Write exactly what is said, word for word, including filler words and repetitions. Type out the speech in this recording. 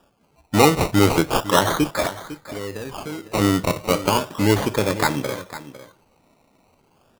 Molts músics clàssics llegeixen o interpretar música de cambra.